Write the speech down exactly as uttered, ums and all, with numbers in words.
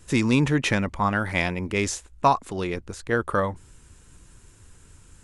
She leaned her chin upon her hand and gazed thoughtfully at the Scarecrow.